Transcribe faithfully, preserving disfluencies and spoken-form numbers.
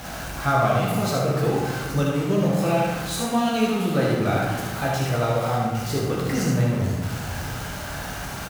हाबानि खरसाफोरखौ मोननैबो नखरा समानै रुजुलायोब्ला आथिखालाव आं जोबोद गोजोननाय मोनो।